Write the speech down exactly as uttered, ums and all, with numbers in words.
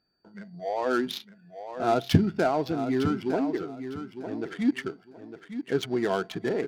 uh, two thousand years later in the future as we are today.